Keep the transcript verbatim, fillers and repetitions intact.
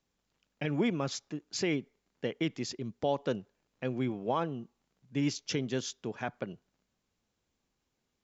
And we must say that it is important and we want these changes to happen.